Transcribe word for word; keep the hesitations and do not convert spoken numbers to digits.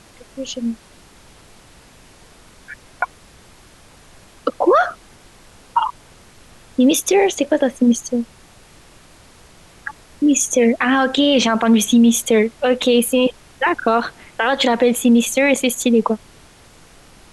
Quoi? Sinister? C'est quoi ça, Sinister? Sinister. Ah, ok, j'ai entendu Sinister. Ok, c'est... D'accord. Alors, tu l'appelles Sinister et c'est stylé, quoi.